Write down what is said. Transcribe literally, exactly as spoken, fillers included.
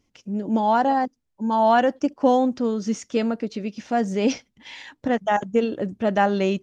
Uma hora, uma hora eu te conto os esquemas que eu tive que fazer para dar, para dar leite